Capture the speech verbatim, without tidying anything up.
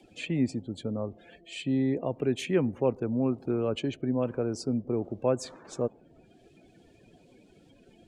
și instituțional. Și apreciem foarte mult acești primari care sunt preocupați să